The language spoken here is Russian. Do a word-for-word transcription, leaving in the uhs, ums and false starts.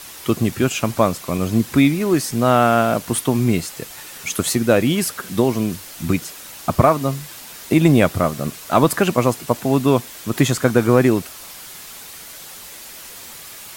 тот не пьет шампанского. Оно же не появилось на пустом месте, что всегда риск должен быть оправдан или не оправдан. А вот скажи, пожалуйста, по поводу... Вот ты сейчас, когда говорил